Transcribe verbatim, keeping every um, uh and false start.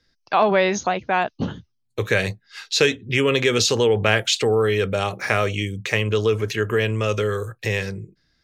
always like that. Okay. So do you want to give us a little backstory about how you came to live with your grandmother and